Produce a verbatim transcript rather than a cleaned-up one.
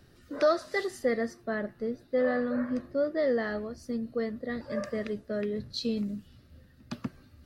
Dos terceras partes de la longitud del lago se encuentran en territorio chino.